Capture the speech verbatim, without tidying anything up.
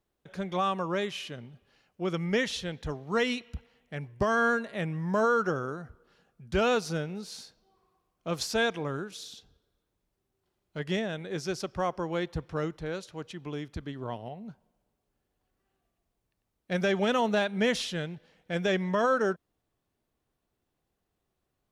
conglomeration with a mission to rape and burn and murder dozens of settlers. Again, is this a proper way to protest what you believe to be wrong? And they went on that mission and they murdered